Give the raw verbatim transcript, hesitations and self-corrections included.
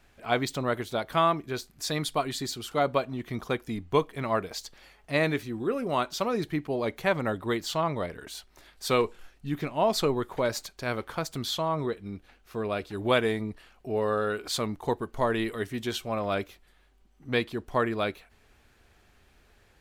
ivy stone records dot com. Just same spot you see subscribe button, you can click the book an artist. And if you really want, some of these people like Kevin are great songwriters. So you can also request to have a custom song written for like your wedding or some corporate party, or if you just want to like make your party like